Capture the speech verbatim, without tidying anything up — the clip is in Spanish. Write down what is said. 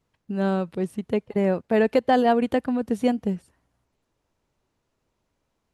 No, pues sí te creo. Pero ¿qué tal ahorita cómo te sientes?